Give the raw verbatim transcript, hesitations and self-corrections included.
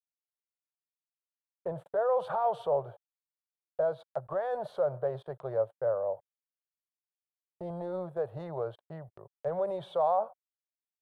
in Pharaoh's household, as a grandson basically of Pharaoh, he knew that he was Hebrew. And when he saw